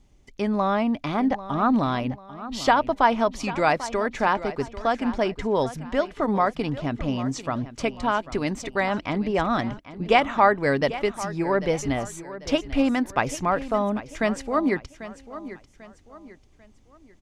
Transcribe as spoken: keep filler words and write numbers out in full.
inline and online. Shopify helps you drive store traffic with plug-and-play tools built for marketing campaigns from TikTok to Instagram and beyond. Get hardware that fits your business. Take payments by smartphone. Transform your